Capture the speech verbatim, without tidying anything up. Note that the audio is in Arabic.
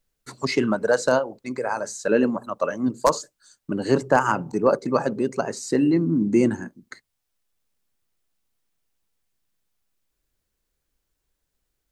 بنخش المدرسة وبنجري على السلالم واحنا طالعين الفصل من غير تعب. دلوقتي الواحد بيطلع السلم بينهج.